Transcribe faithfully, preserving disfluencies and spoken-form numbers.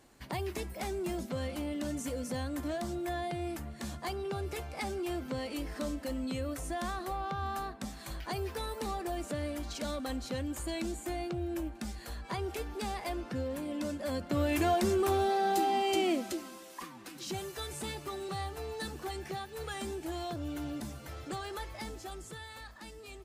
Anh thích em như vậy, luôn dịu dàng thơ ngây. Anh luôn thích em như vậy, không cần nhiều xa hoa. Anh có mua đôi giày cho bàn chân xinh xinh. Anh thích nghe em cười, luôn ở tuổi đôi mươi. Trên con xe cùng em ngắm khoảnh khắc bình thường. Đôi mắt em tròn xoe.